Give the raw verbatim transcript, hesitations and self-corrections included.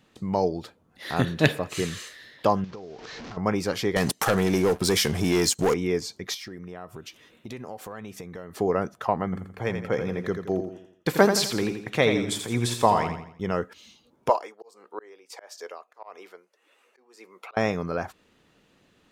mould and fucking Dundalk. And when he's actually against Premier League opposition, he is what he is, extremely average. He didn't offer anything going forward. I can't remember him putting in a good ball. Defensively, okay, he was, he was fine, you know, but he wasn't really tested. I can't even... Who was even playing on the left?